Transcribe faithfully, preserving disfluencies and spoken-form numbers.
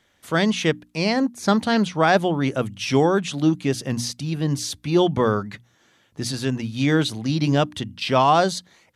friendship and sometimes rivalry of George Lucas and Steven Spielberg. This is in the years leading up to Jaws